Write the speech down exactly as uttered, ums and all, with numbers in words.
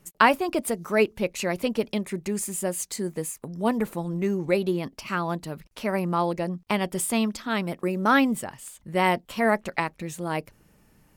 I think it's a great picture. I think it introduces us to this wonderful new radiant talent of Carey Mulligan. And at the same time, it reminds us that character actors like